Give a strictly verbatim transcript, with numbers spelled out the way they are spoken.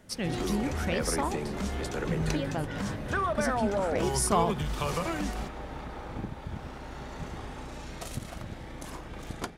Do you crave salt? Think about that. Because if you crave salt...